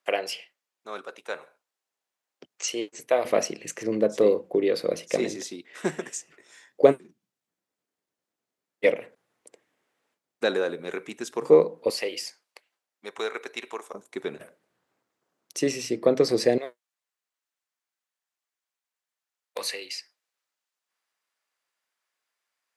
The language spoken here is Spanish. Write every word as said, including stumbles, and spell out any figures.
Francia. No, el Vaticano. Sí, estaba fácil, es que es un Sí, dato curioso, sí, sí, básicamente. sí. Sí. ¿Cuánto tierra? Dale, dale, ¿me repites, porfa? ¿Cinco o seis? ¿Me puedes repetir, porfa? Qué pena. Sí, sí, sí. ¿Cuántos océanos o seis?